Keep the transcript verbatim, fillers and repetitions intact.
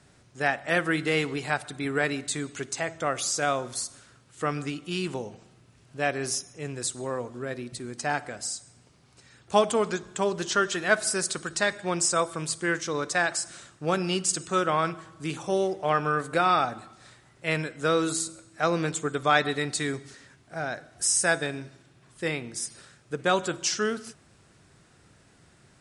that every day we have to be ready to protect ourselves from the evil that is in this world, ready to attack us. Paul told the, told the church in Ephesus to protect oneself from spiritual attacks, one needs to put on the whole armor of God. And those elements were divided into uh, seven things. The belt of truth,